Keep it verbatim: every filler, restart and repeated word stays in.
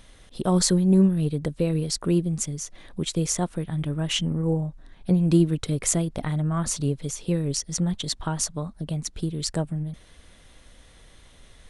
He also enumerated the various grievances which they suffered under Russian rule, and endeavored to excite the animosity of his hearers as much as possible against Peter's government.